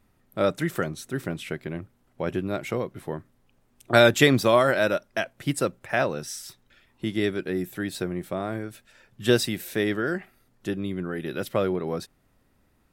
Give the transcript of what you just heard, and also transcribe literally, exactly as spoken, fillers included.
Uh, three friends. Three friends checking in. Why didn't that show up before? Uh, James R. at a, at Pizza Palace. He gave it a three seventy-five. Jesse Favor didn't even rate it. That's probably what it was.